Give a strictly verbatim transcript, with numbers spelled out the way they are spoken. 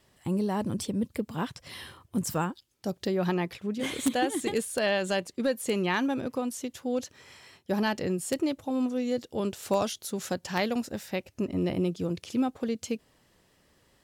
eingeladen und hier mitgebracht. Und zwar Doktor Johanna Cludius ist das. Sie ist äh, seit über zehn Jahren beim Öko-Institut. Johanna hat in Sydney promoviert und forscht zu Verteilungseffekten in der Energie- und Klimapolitik.